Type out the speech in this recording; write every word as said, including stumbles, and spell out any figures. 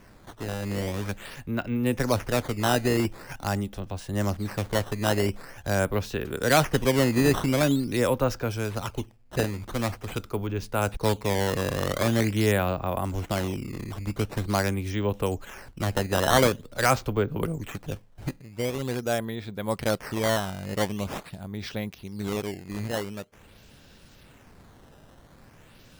Nie, že na, netreba strácať nádej, ani to vlastne nemá zmysel strácať nádej. E, proste raz tie problémy vyriešime, len je otázka, že za akú cenu, čo nás to všetko bude stáť, koľko e, energie a, a, a možno aj zbytočne zmarených životov a tak ďalej. Ale raz to bude dobre určite. Veríme, že dajme, že demokracia, rovnosť a myšlienky mieru vyhrajú nad